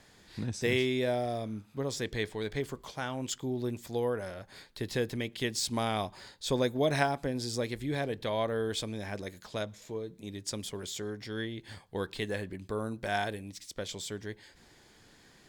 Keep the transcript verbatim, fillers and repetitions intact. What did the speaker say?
Nice, they nice. Um, what else do they pay for? They pay for clown school in Florida to, to to make kids smile. So like what happens is like if you had a daughter or something that had like a club foot, needed some sort of surgery, or a kid that had been burned bad and needs special surgery,